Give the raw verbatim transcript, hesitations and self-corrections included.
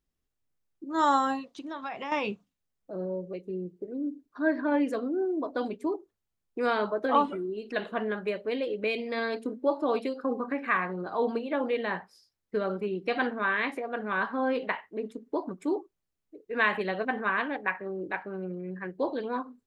Đúng rồi, chính là vậy đây. Ờ, vậy thì cũng hơi hơi giống bọn tôi một chút. Nhưng mà bọn tôi thì Ơ, chỉ làm thuần làm việc với lại bên, ơ, Trung Quốc thôi chứ không có khách hàng Âu Mỹ đâu, nên là thường thì cái văn hóa ấy sẽ văn hóa hơi đặc bên Trung Quốc một chút. Nhưng mà thì là cái văn hóa là đặc đặc Hàn Quốc rồi, đúng không?